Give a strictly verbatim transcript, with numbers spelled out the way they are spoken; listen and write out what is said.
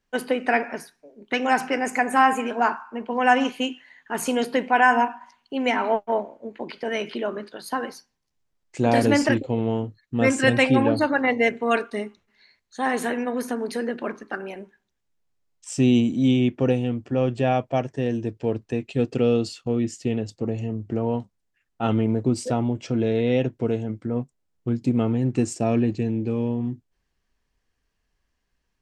estoy tengo las piernas cansadas y digo, va, me pongo la bici, así no estoy parada y me hago un poquito de kilómetros, ¿sabes? Entonces Claro, me sí, entretengo, como me más entretengo tranquilo. mucho con el deporte, ¿sabes? A mí me gusta mucho el deporte también. Sí, y por ejemplo, ya aparte del deporte, ¿qué otros hobbies tienes? Por ejemplo, a mí me gusta mucho leer, por ejemplo, últimamente he estado leyendo